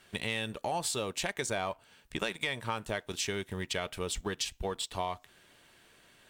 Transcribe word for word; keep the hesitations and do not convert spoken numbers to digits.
And also, check us out. If you'd like to get in contact with the show, you can reach out to us, Rich Sports Talk.